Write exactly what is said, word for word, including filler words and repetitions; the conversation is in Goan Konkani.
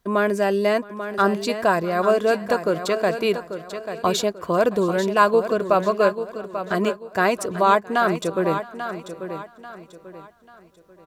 निर्माण जाल्ल्यान आमची कार्यावळ रद्द करचेखातीर अशें खर धोरण लागू करपाबगर आनीक कांयच वाट ना आमचेकडेन.